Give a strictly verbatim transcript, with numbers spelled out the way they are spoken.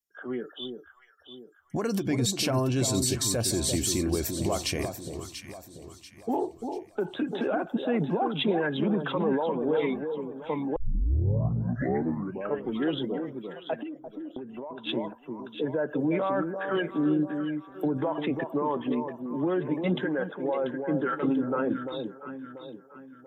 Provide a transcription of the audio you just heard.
careers. What are the biggest challenges and successes you've seen with blockchain? Well, well to, to, I have to say blockchain has really come a long way from what a couple of years ago. I think with blockchain is that we are currently, with blockchain technology, where the internet was in the early nineties.